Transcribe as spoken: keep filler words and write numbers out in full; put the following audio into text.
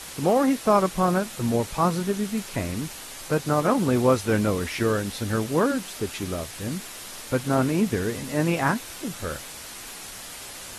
The more he thought upon it, the more positive he became that not only was there no assurance in her words that she loved him, but none either in any act of her.